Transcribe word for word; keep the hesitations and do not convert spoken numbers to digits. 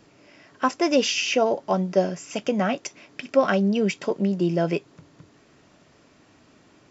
After the show on the second night, people I knew told me they loved it.